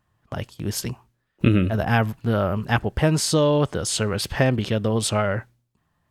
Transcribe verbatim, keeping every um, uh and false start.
like using. Mm-hmm. And the, the Apple Pencil, the Surface Pen, because those are